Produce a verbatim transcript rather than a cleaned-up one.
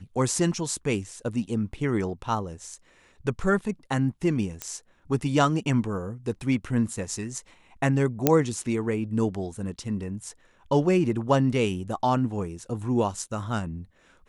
or central space of the imperial palace, the perfect Anthemius, with the young emperor, the three princesses, and their gorgeously arrayed nobles and attendants, awaited one day the envoys of Ruas the Hun,